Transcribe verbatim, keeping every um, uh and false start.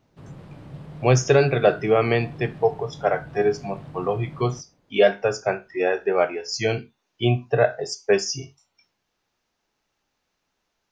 Muestran relativamente pocos caracteres morfológicos y altas cantidades de variación intra-especie.